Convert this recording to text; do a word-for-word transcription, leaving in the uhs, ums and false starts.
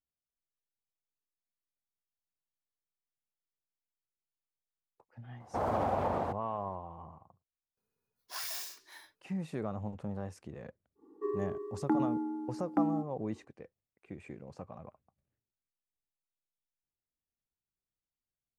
国内好きは、九州がね、本当に大好きで、ね、お魚、お魚が美味しくて、九州のお魚が。